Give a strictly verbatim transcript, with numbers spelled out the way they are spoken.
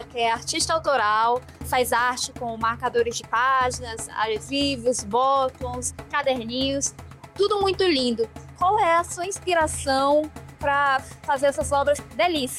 que é artista autoral, faz arte com marcadores de páginas, adesivos, botões, caderninhos, tudo muito lindo. Qual é a sua inspiração para fazer essas obras belíssimas?